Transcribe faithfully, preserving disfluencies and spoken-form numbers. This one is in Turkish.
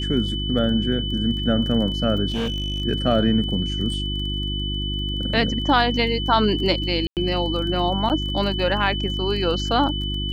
çözdük mü bence bizim plan tamam. Sadece bir de tarihini konuşuruz. Evet, bir tarihleri tam netleyelim, ne olur ne olmaz. Ona göre herkese uyuyorsa